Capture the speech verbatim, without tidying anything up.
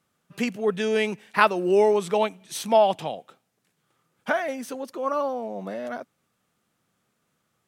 people were doing, how the war was going, small talk. Hey, so what's going on, man? I